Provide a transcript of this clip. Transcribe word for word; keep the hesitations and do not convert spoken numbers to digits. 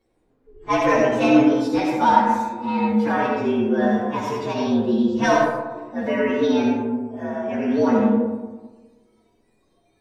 Hydrogen test spots and try to uh, ascertain the health of every hen uh, every morning.